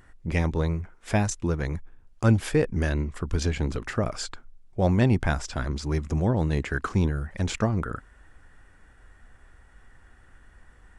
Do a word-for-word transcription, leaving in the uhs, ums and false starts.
gambling, fast living, unfit men for positions of trust, while many pastimes leave the moral nature cleaner and stronger.